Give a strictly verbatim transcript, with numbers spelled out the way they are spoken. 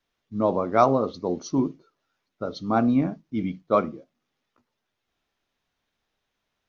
Nova Gal·les del Sud, Tasmània i Victòria.